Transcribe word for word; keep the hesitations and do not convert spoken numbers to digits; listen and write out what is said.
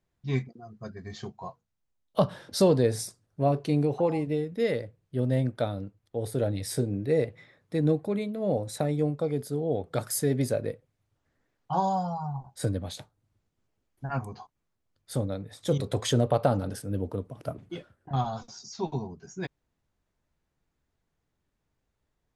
家かなんかででしょうか？あ、そうです。ワーキングホリデーでよねんかんオーストラリアに住んで、で、残りのさん、よんかげつを学生ビザでああ住んでました。ー、なるほど。そうなんです。ちょっい、と特殊なパターンなんですよね、僕のパターン。いや、ああ、そうですね。